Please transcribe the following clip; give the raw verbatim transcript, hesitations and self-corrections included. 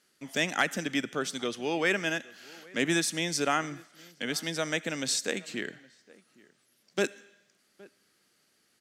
thing, I tend to be the person who goes, "Well, wait a minute. Maybe this means that I'm, maybe this means I'm making a mistake here." But